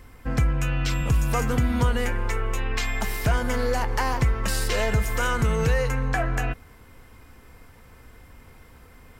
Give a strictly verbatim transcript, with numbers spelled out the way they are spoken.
Fuck the money, I found a lie, I said I found a way.